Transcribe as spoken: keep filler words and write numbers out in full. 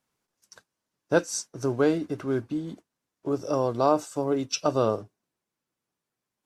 That's the way it will be with our love for each other.